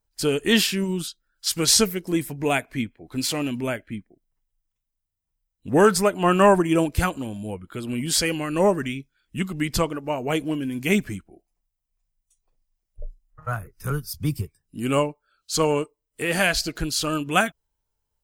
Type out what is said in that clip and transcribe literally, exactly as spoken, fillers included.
to issues specifically for black people, concerning black people. Words like minority don't count no more, because when you say minority, you could be talking about white women and gay people. Right. Tell it, speak it. You know? So it has to concern black